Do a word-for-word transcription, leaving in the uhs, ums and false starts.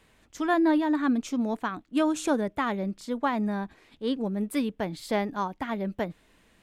除了呢要让他们去模仿优秀的大人之外呢，诶，我们自己本身哦，大人本